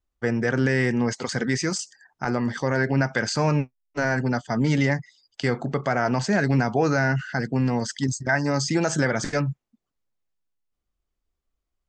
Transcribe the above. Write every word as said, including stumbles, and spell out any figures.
venderle nuestros servicios a lo mejor a alguna persona, a alguna familia que ocupe para, no sé, alguna boda, algunos quince años y una celebración.